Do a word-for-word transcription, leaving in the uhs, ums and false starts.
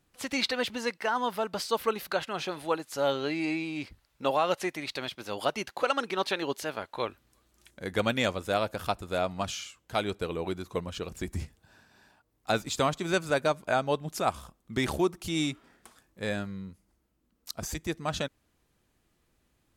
רציתי להשתמש בזה גם, אבל בסוף לא נפגשנו השבוע לצערי. נורא רציתי להשתמש בזה, הורדתי את כל המנגינות שאני רוצה והכל. גם אני, אבל זה היה רק אחת, אז זה היה ממש קל יותר להוריד את כל מה שרציתי. אז השתמשתי בזה, וזה אגב היה מאוד מוצלח. בייחוד כי אמ, עשיתי את מה שאני